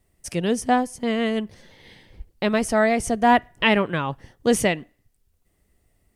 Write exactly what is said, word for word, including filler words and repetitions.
Skin assassin. Am I sorry I said that? I don't know. Listen,